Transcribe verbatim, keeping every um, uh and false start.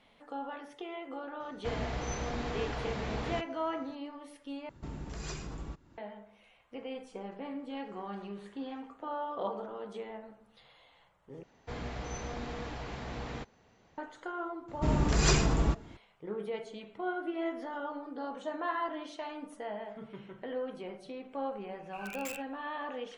Kowalskiego rodzie, gdy cię będzie gonił z kijem, gdy cię będzie gonił z kijem po ogrodzie. Po... Ludzie ci powiedzą, dobrze Marysieńce, ludzie ci powiedzą, dobrze Marysieńce.